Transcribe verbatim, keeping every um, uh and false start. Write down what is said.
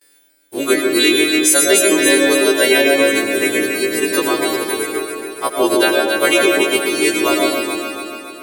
உங்கள் விலைகளில் சந்தைக்குள்ள மொத்த தயாரிப்புகளின் விலைகள் நெருக்கமாக இருக்கும். அப்போதுதான் வணிக போட்டிக்கு ஏதுவாக இருக்கும்.